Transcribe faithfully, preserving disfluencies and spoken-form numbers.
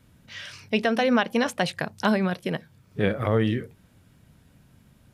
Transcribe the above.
Vítám tady Martina Staška. Ahoj, Martine. Je, ahoj.